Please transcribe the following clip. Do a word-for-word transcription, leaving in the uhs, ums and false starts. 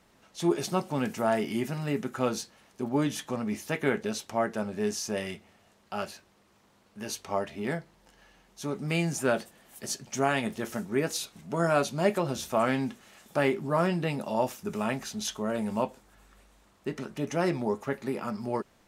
So it's not going to dry evenly because the wood's going to be thicker at this part than it is, say, at this part here. So it means that it's drying at different rates, whereas Michael has found by rounding off the blanks and squaring them up, they, they dry more quickly and more